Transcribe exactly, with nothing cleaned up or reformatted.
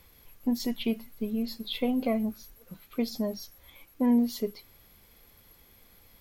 instituted the use of chain gangs of prisoners in the city.